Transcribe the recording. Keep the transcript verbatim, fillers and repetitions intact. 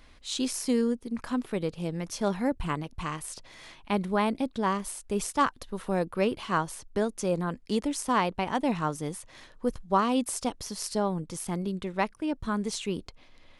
She soothed and comforted him until her panic passed, and when at last they stopped before a great house built in on either side by other houses, with wide steps of stone descending directly upon the street,